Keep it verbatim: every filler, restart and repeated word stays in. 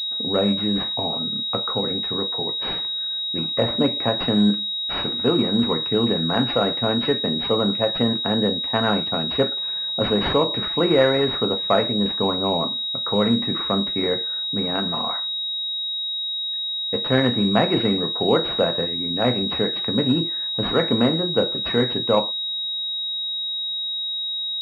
rages on, according to reports. The ethnic Kachin civilians were killed in Mansai Township, in southern Kachin, and in Tanai Township as they sought to flee areas where the fighting is going on, according to Frontier Myanmar. Eternity magazine reports that a Uniting Church committee has recommended that the church adopt